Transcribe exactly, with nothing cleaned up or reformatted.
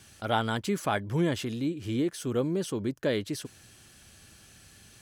रानाची फाटभूंय आशिल्ली ही एक सुरम्य सोबीतकायेची सुवात.